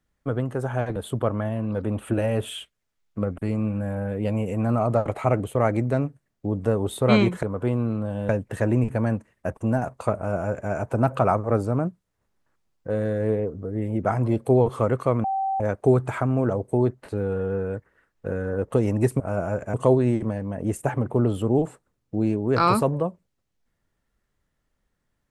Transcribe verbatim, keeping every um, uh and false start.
ما بين كذا حاجة، سوبرمان، ما بين فلاش، ما بين آه، يعني ان انا اقدر اتحرك بسرعة جدا، والد- والسرعة دي امم. تخلي ما بين آه، تخليني كمان اتنقل اتنقل عبر الزمن. آه، يبقى عندي قوة خارقة من آه، قوة تحمل او قوة آه، آه، ق- يعني جسم آه، آه، قوي ما- ما يستحمل كل الظروف وي- اه. ويتصدى.